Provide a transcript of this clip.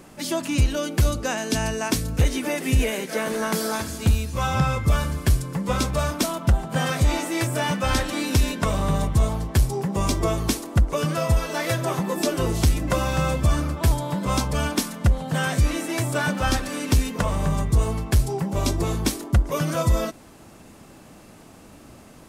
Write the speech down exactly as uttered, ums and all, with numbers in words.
Shoki lonjo galala, keji baby e jalala. Si baba, baba, na easy sabali baba, baba. Follow la ye moko follow she baba, baba. Na easy sabali baba, baba. Follow.